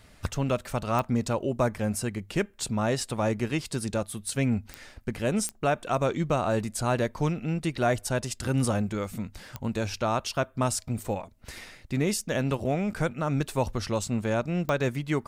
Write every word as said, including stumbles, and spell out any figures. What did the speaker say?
achthundert Quadratmeter Obergrenze gekippt, meist weil Gerichte sie dazu zwingen. Begrenzt bleibt aber überall die Zahl der Kunden, die gleichzeitig drin sein dürfen. Und der Staat schreibt Masken vor. Die nächsten Änderungen könnten am Mittwoch beschlossen werden. Bei der Video